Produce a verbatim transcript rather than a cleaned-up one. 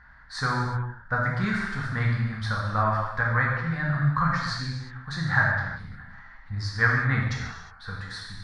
so that the gift of making himself loved directly and unconsciously was inherent in him, in his very nature, so to speak.